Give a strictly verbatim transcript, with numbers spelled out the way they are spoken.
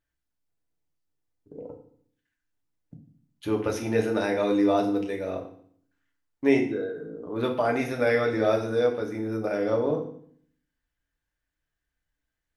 जो पसीने से नहाएगा वो लिबास बदलेगा। नहीं, अ, वो जो पानी से नहाएगा वो लिबास बदलेगा, पसीने से नहाएगा वो